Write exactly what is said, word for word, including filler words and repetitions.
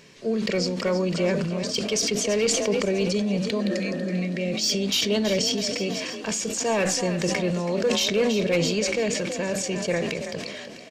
ультразвуковой диагностики, специалист по проведению тонкоигольной биопсии, член Российской ассоциации эндокринологов, член Евразийской ассоциации терапевтов.